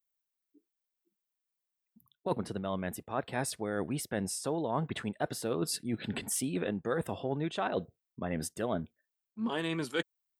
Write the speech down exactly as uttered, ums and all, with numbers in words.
Welcome to the Melomancy Podcast, where we spend so long between episodes you can conceive and birth a whole new child. My name is Dylan. My name is Vic.